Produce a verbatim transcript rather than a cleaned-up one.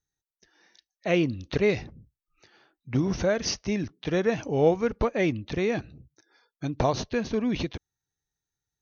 Eintre. Du fær stiltrere over på eintreet, men pass det så du ikke